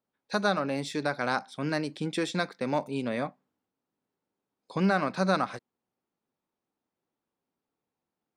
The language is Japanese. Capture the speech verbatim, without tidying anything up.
ただの練習だからそんなに緊張しなくてもいいのよ。こんなのただの